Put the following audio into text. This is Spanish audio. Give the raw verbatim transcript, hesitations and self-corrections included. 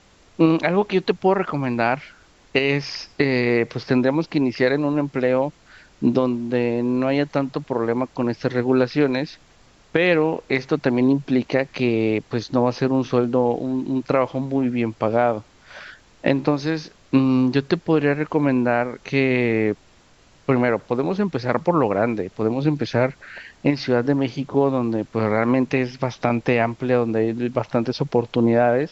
Mm, algo que yo te puedo recomendar es, eh, pues tendremos que iniciar en un empleo donde no haya tanto problema con estas regulaciones, pero esto también implica que pues no va a ser un sueldo, un, un trabajo muy bien pagado. Entonces, mm, yo te podría recomendar que primero podemos empezar por lo grande, podemos empezar en Ciudad de México, donde pues realmente es bastante amplia, donde hay bastantes oportunidades